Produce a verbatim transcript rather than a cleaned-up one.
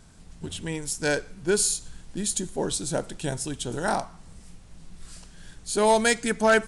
which means that this, these two forces have to cancel each other out. So I'll make the applied